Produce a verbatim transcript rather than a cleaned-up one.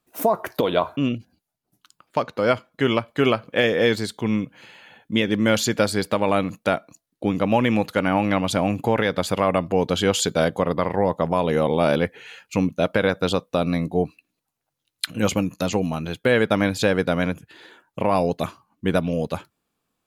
faktoja. Mm. Faktoja, kyllä, kyllä. Ei, ei siis kun mietin myös sitä siis tavallaan, että kuinka monimutkainen ongelma se on korjata se raudanpuutos, jos sitä ei korjata ruokavaliolla. Eli sun pitää periaatteessa ottaa, niin kuin, jos mä nyt tämän summaan, siis B-vitamiinit, C-vitamiinit, rauta, mitä muuta.